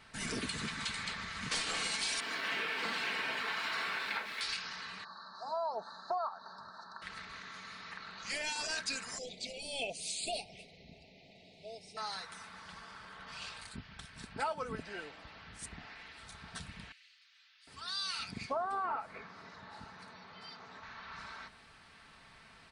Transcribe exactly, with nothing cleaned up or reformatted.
Oh, fuck! Yeah, that didn't work too. Oh, fuck! Both sides. Now what do we do? Fuck! Fuck!